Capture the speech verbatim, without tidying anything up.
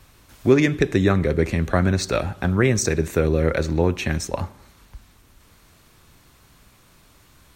William Pitt the Younger became Prime Minister and reinstated Thurlow as Lord Chancellor.